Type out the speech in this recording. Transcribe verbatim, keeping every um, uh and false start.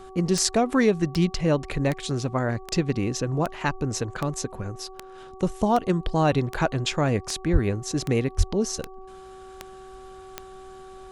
In discovery of the detailed connections of our activities and what happens in consequence, the thought implied in cut-and-try experience is made explicit.